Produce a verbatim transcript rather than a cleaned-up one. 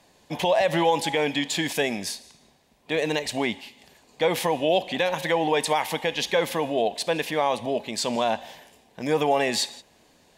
I implore everyone to go and do two things. Do it in the next week. Go for a walk. You don't have to go all the way to Africa. Just go for a walk. Spend a few hours walking somewhere. And the other one is